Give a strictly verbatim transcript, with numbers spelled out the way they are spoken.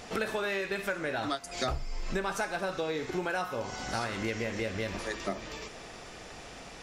complejo de, de enfermera. De machaca. De machaca, exacto, y plumerazo. Ay, bien, bien, bien, bien. Perfecto.